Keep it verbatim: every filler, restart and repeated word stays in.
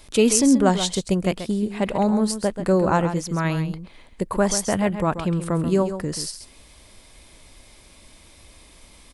Jason blushed to think that he had almost let go out of his mind the quest that had brought him from Iolcus.